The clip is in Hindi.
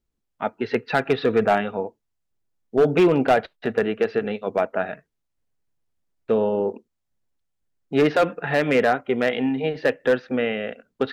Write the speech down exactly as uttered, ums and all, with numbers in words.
आपकी शिक्षा की सुविधाएं हो, वो भी उनका अच्छे तरीके से नहीं हो पाता है। तो यही सब है मेरा कि मैं इन्हीं सेक्टर्स में कुछ